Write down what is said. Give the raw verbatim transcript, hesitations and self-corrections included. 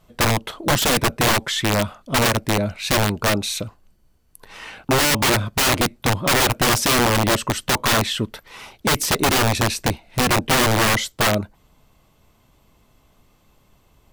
kirjoittanut useita teoksia Amartya Senin kanssa. Nobel-palkittu Amartya Sen on joskus tokaissut itse ironisesti heidän työnjaostaan